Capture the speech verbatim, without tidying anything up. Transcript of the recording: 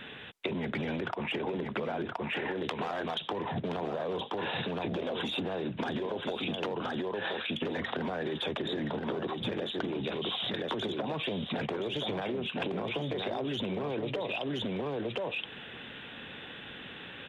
en mi opinión, del Consejo Electoral, el Consejo Electoral, además por un abogado, por una de la oficina del mayor opositor, mayor opositor de la extrema derecha, que es el doctor de la Espriella. Pues estamos en, ante dos escenarios que no son deseables ninguno de los dos, ninguno de los dos.